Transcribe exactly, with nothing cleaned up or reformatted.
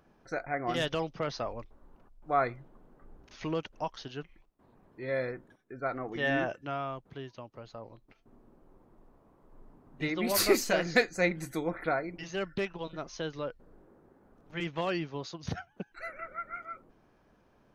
Except, hang on. Yeah, don't press that one. Why? Flood oxygen. Yeah, is that not what yeah, you Yeah, no, please don't press that one. Davey's just says, outside the door crying. Is there a big one that says, like, revive or something?